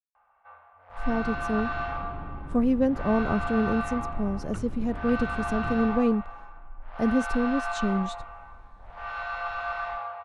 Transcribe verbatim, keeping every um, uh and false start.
Felt it so, for he went on after an instant's pause, as if he had waited for something in vain, and his tone was changed.